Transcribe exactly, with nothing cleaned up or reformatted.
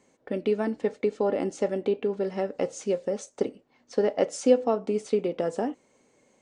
twenty-one, fifty-four and seventy-two will have H C F S three. So the H C F of these three data are